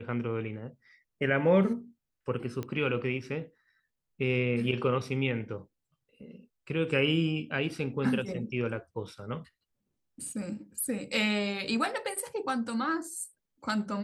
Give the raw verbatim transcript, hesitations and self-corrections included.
Alejandro Dolina, ¿eh? El amor, porque suscribo lo que dice, eh, y el conocimiento. Eh, creo que ahí, ahí se encuentra el Ok, sentido de la cosa, ¿no? sí, sí. Eh, igual no pensás que cuanto más, cuanto